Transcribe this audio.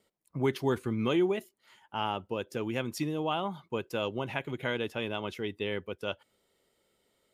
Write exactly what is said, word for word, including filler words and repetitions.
which we're familiar with, uh, but uh, we haven't seen it in a while. But uh, one heck of a card, I tell you that much right there. But uh,